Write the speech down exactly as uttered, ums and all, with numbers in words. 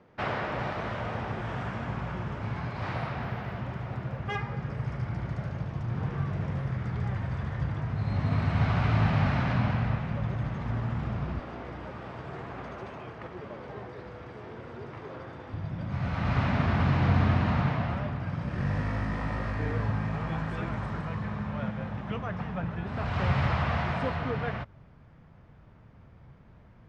Sauf que